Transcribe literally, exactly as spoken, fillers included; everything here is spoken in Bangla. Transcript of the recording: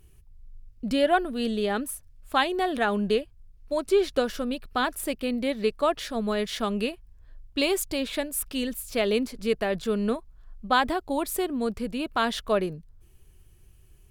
ডেরন উইলিয়ামস ফাইনাল রাউন্ডে পঁচিশ দশমিক পাঁচ সেকেন্ডের রেকর্ড সময়ের সঙ্গে প্লেস্টেশন স্কিলস চ্যালেঞ্জ জেতার জন্য বাঁধা কোর্সের মধ্যে দিয়ে পাস করেন।